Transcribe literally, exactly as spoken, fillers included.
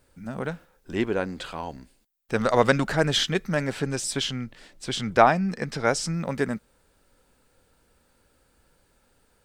Ne, oder? Lebe deinen Traum. Denn, aber wenn du keine Schnittmenge findest zwischen, zwischen deinen Interessen und den